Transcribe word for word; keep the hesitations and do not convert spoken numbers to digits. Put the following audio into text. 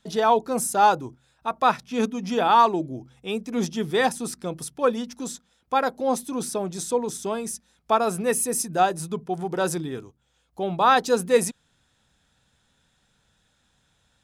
é alcançado a partir do diálogo entre os diversos campos políticos para a construção de soluções para as necessidades do povo brasileiro. Combate às desigualdades